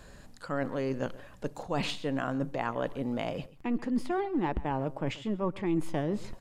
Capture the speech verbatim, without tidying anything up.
Currently, the, the question on the ballot in May. And concerning that ballot question, Votrain says,